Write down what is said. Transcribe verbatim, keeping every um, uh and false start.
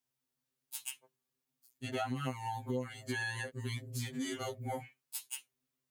Ìdá márùn-ún ọgọ́rin jẹ́ méjìlélọ́gbọ̀n.